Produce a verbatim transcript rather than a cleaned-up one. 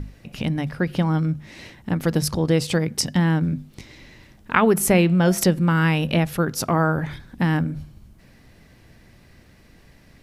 in the curriculum um, for the school district. Um, I would say most of my efforts are um,